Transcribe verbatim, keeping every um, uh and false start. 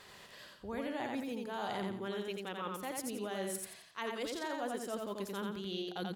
where did everything go? And one of the things my mom said to me was, I wish that I wasn't so focused on being a